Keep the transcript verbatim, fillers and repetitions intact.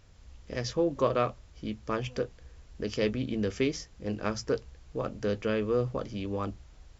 as Ho got out he punched the cabby in the face and asked what the driver what he want